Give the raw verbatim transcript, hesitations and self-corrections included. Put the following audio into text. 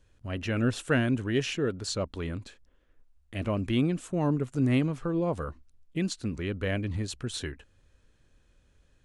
My generous friend reassured the suppliant, and on being informed of the name of her lover, instantly abandoned his pursuit.